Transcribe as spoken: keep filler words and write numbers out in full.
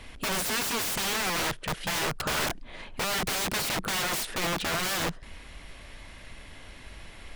It was easy seeing her after fever caught, and the baby's her greatest friend you have.